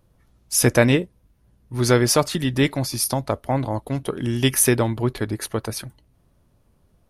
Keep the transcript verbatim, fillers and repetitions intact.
Cette année, vous avez sorti l'idée consistant à prendre en compte l'excédent brut d'exploitation.